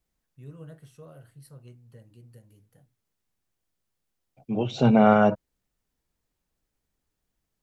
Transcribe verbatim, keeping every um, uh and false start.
بيقولوا هناك الشقق رخيصة جدا جدا جدا. بص انا